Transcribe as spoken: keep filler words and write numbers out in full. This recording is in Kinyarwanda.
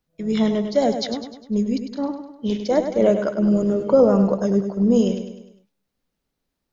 ibihano byacyo ni bito ntibyateraga umuntu ubwoba ngo abikumire.